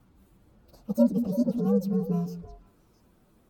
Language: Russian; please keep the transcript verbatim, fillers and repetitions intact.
А кем тебя спросить, ни хрена ничего не знаешь.